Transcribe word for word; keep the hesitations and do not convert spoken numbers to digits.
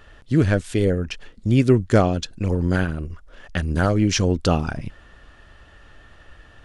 You have feared neither God nor man, and now you shall die.